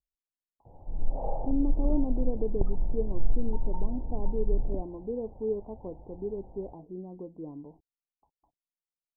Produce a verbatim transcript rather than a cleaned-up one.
Piny ma kawuono biro bedo gi chieng' okinyi to bang' saa abiriyo to yamo biro fuyo ka koth to biro chwe ahinya godhiambo.